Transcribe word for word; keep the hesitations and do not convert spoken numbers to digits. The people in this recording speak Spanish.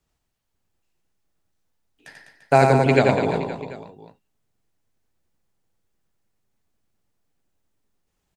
Está complicado.